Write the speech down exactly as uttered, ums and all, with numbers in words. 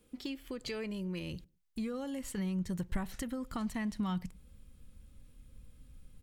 Thank you for joining me. You're listening to the Profitable Content Marketing